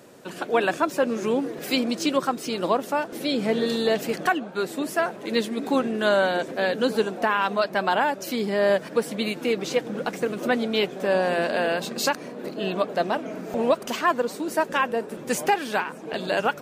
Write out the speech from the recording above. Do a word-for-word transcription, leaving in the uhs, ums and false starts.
ولا خمسة نجوم، فيه مئتين وخمسين غرفة، فيه في قلب سوسة ينجم يكون نزل متاع مؤتمرات، فيه بوسيبيليتي باش يقبلوا أكثر من ثمانمائة شخص المؤتمر. والوقت الحاضر سوسة قاعدة تسترجع الرقم